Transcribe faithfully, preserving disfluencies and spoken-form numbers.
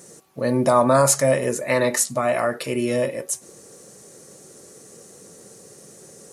When Dalmasca is annexed by Arcadia, its